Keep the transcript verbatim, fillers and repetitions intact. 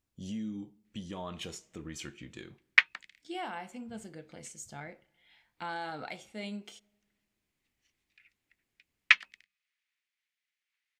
you beyond just the research you do? Yeah, I think that's a good place to start. Um, I think